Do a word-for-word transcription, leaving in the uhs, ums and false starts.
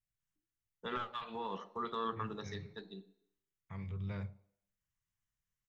ايه الاخبار؟ كله تمام الحمد لله. سيف، إيه الدنيا؟ الحمد لله.